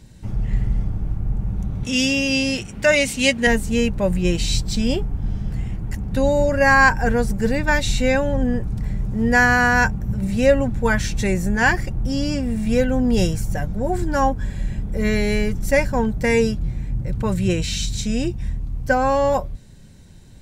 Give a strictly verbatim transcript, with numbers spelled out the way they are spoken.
I to jest jedna z jej powieści, która rozgrywa się na wielu płaszczyznach i w wielu miejscach. Główną cechą tej powieści to